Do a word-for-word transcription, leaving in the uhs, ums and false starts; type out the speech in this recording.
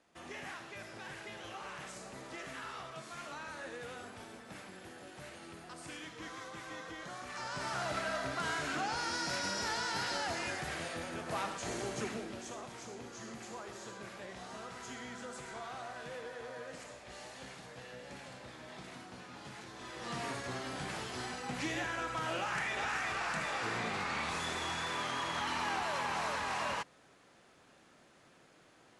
Get out, get back, get lost. Get out of my life. I said, get, get, get, get out of my life. If I've told you once, I've told you twice in the name of Jesus Christ. Get out of my life.